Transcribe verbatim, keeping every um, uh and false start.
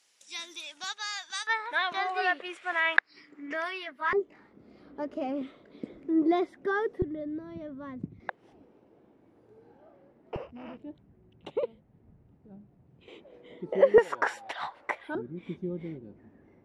जल्दी बाबा बाबा ना वो वाला पीस बनाएंगे neue Wand. Okay, let's go to the neue Wand. किसी और जगह जाते हैं।